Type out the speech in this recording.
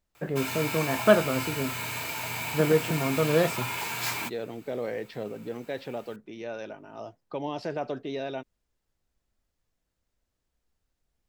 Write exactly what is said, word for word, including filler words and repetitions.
Que soy un experto, así que yo lo he hecho un montón de veces. Yo nunca lo he hecho, yo nunca he hecho la tortilla de la nada. ¿Cómo haces la tortilla de la nada?